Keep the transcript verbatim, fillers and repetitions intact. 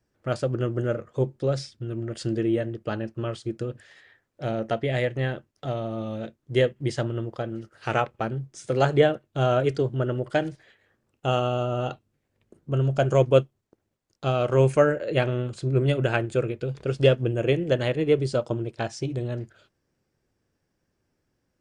merasa benar-benar hopeless, benar-benar sendirian di planet Mars gitu. Uh, tapi akhirnya uh, dia bisa menemukan harapan setelah dia uh, itu menemukan uh, menemukan robot uh, rover yang sebelumnya udah hancur gitu. Terus dia benerin dan akhirnya dia bisa komunikasi dengan